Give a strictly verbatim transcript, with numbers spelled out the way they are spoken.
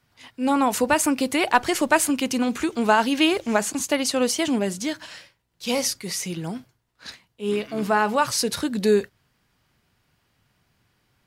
Non, non, faut pas s'inquiéter. Après, faut pas s'inquiéter non plus. On va arriver, on va s'installer sur le siège, on va se dire « Qu'est-ce que c'est lent ?» Et on va avoir ce truc de